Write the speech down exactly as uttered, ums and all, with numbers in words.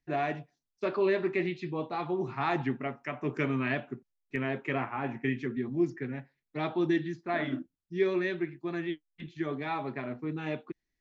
verdade. Só que eu lembro que a gente botava o rádio para ficar tocando na época, porque na época era rádio que a gente ouvia música, né? Para poder distrair. E eu lembro que quando a gente jogava, cara, foi na época